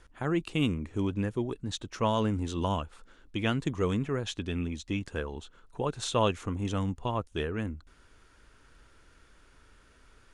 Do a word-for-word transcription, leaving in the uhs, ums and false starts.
Harry King, who had never witnessed a trial in his life, began to grow interested in these details, quite aside from his own part therein.